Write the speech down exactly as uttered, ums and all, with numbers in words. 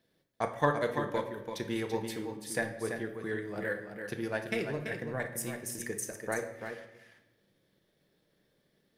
a part of your book to be able to send with your query letter to be like, hey, look, I can write, see, this is good stuff, right?